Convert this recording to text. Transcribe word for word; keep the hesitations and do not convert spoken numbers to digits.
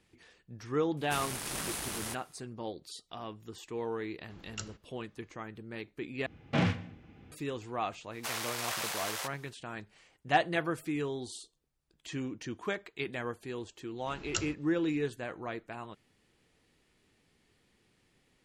drill down to the, to the nuts and bolts of the story and, and the point they're trying to make, but yet it feels rushed. Like, again, going off of The Bride of Frankenstein, that never feels too too quick. It never feels too long. It, it really is that right balance.